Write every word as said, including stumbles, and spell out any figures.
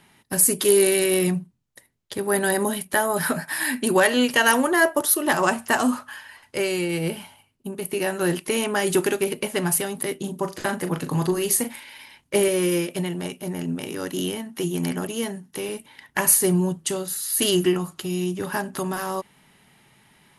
Así que, que bueno, hemos estado, igual cada una por su lado, ha estado eh, investigando el tema y yo creo que es demasiado inte- importante porque como tú dices, eh, en el, me- en el Medio Oriente y en el Oriente hace muchos siglos que ellos han tomado